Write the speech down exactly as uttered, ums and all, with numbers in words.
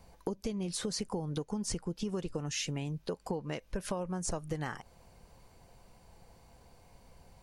ottenne il suo secondo consecutivo riconoscimento come Performance of the Night.